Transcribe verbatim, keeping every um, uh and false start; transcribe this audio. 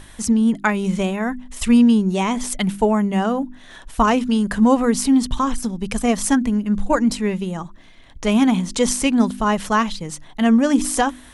mean, are you there? Three mean yes, and four no. Five mean come over as soon as possible because I have something important to reveal. Diana has just signaled five flashes, and I'm really stuck.